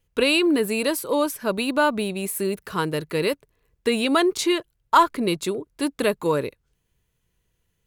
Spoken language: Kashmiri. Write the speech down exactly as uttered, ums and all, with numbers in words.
پریم نذیرَس اوس حبیبہ بیوی سۭتۍ خانٛدر کٔرِتھ تہٕ یِمن چھِ اکھ نیٚچُو تہٕ ترٛےٚ کورِ۔